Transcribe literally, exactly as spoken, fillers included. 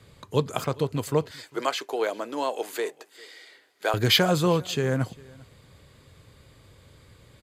עוד החלטות נופלות, ומשהו קורה, המנוע עובד. וההרגשה הזאת שאנחנו...